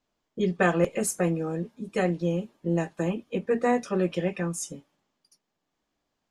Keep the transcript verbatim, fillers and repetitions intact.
Il parlait espagnol, italien, latin et peut-être le grec ancien.